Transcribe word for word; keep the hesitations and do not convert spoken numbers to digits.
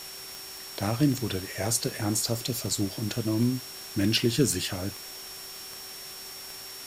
Darin wurde der erste ernsthafte Versuch unternommen, menschliche Sicherheit